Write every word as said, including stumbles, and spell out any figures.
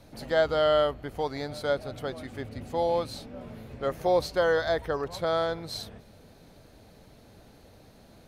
Together before the insert on twenty-two fifty-fours. There are four stereo echo returns.